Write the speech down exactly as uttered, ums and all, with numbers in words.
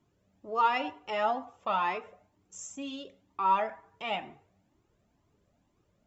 Y L five C R M.